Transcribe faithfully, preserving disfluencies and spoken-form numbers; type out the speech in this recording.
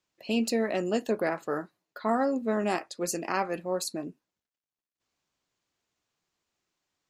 Painter and lithographer Carl Vernet was an avid horseman.